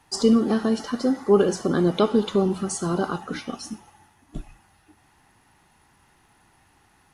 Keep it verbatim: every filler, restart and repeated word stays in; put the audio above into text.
Ausdehnung erreicht hatte, wurde es von einer Doppelturmfassade abgeschlossen.